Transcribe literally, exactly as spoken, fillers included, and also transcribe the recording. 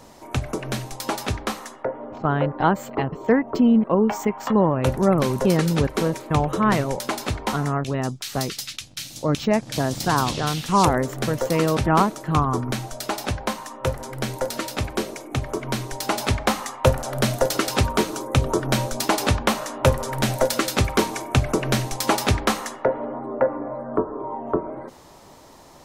Find us at thirteen oh six Lloyd Road in Wickliffe, Ohio, on our website, or check us out on cars for sale dot com.